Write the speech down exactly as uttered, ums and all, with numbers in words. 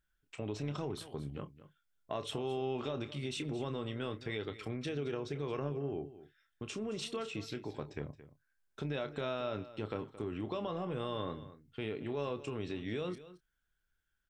정도 생각하고 있었거든요. 아, 저가 느끼기에 십오만 원이면 되게 약간 경제적이라고 생각을 하고 뭐 충분히 시도할 수 있을 것 같아요. 근데 약간 약간 그 요가만 하면 그 요가 좀 이제 유연